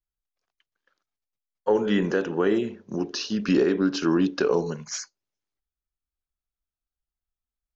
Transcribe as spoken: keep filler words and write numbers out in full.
Only in that way would he be able to read the omens.